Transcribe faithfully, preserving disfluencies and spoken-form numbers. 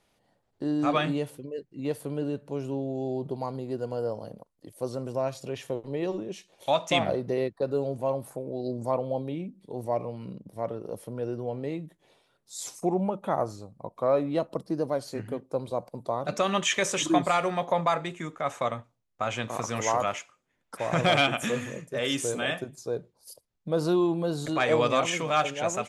Está eh, bem. e, a família, e a família depois do, de uma amiga da Madalena. E fazemos lá as três famílias. Pá, a Ótimo. ideia é cada um levar um, fa- levar um amigo, levar, um, levar a família de um amigo. Se for uma casa, ok? E a partida vai ser aquilo Uhum. que estamos a apontar. Então não te esqueças de Por comprar isso, uma com barbecue cá fora. Para a gente ah, fazer um claro, churrasco. claro, vai ter de ser, vai ter É de isso, ser, vai ter né? de ser. Mas, eu- mas Epá, eu adoro alinhavas, churrasco, já sabes